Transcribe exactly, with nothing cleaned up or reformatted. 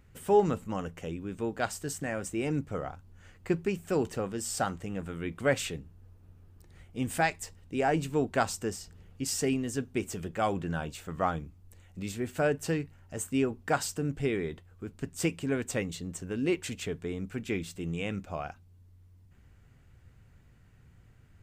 The form of monarchy, with Augustus now as the emperor, could be thought of as something of a regression. In fact, the age of Augustus is seen as a bit of a golden age for Rome, and is referred to as the Augustan period, with particular attention to the literature being produced in the empire.